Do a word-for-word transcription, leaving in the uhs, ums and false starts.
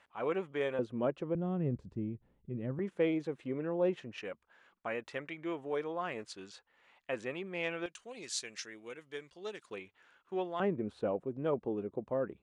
I would have been as much of a nonentity in every phase of human relationship by attempting to avoid alliances as any man of the twentieth century would have been politically who aligned himself with no political party.